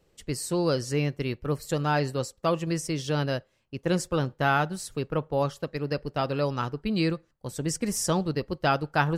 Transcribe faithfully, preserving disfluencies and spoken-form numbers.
de pessoas entre profissionais do Hospital de Messejana e transplantados foi proposta pelo deputado Leonardo Pinheiro, com subscrição do deputado Carlos